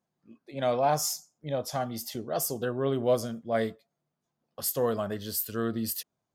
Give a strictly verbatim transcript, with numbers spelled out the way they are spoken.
you know, last, you know, time these two wrestled, there really wasn't like a storyline. They just threw these two